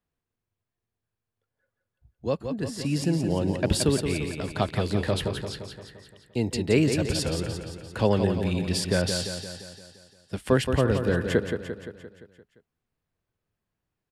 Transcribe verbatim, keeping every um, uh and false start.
Welcome, Welcome to Season, season one, one, Episode eight of Cocktails and Cuss Words. In today's episode, Cullen and V discuss the first part of their trip.